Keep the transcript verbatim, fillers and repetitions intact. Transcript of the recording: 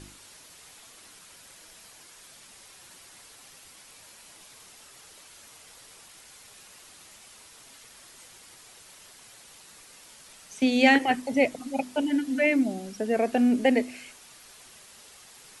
Sí, además, hace hace rato no nos vemos, hace rato no de